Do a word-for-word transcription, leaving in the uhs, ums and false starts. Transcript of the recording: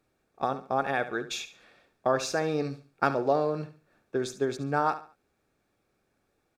on, on average, are saying, I'm alone. There's, there's not